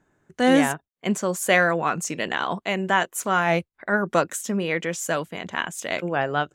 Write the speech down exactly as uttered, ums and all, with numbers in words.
this yeah. until Sarah wants you to know. And that's why her books to me are just so fantastic. Oh, I love